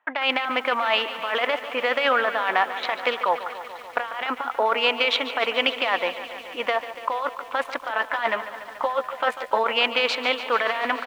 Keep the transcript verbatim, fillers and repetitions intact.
ഡൈനാമികമായി വളരെ സ്ഥിരതയുള്ളതാണ് shuttle cock. പ്രാരംഭ orientation പരിഗണിക്കാതെ ഇത് കോർക്ക് ഫസ്റ്റ് പറക്കാനും കോർക്ക് ഫസ്റ്റ് ഓറിയന്റേഷനിൽ തുടരാനും